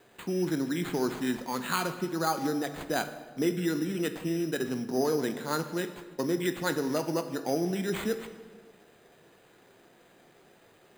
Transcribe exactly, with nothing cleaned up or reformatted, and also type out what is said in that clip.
tools and resources on how to figure out your next step. Maybe you're leading a team that is embroiled in conflict, or maybe you're trying to level up your own leadership.